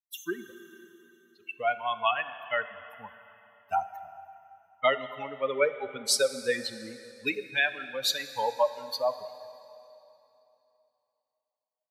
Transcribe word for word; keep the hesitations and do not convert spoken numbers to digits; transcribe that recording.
It's free. Subscribe online at cardinal corner dot com. Cardinal Corner, by the way, open seven days a week. Lee and Pam are in West Saint Paul, Butler, and South Bronx.